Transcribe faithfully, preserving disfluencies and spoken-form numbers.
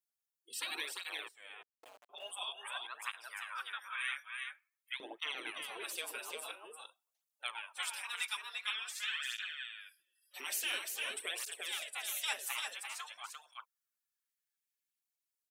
你上个月上个月工作工作能攒能攒到你的回给我给了个房子新房子，对吧？就是他的那个那个是还是完全是在现在这个生活生活。